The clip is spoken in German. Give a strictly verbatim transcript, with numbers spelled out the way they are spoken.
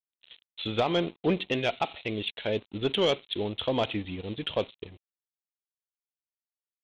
Zusammen und in der Abhängigkeitssituation traumatisieren sie trotzdem.